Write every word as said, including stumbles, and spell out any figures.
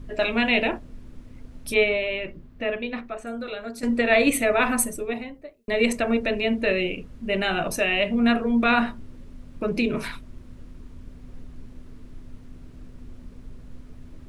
de tal manera que terminas pasando la noche entera ahí, se baja, se sube gente y nadie está muy pendiente de, de nada. O sea, es una rumba continua.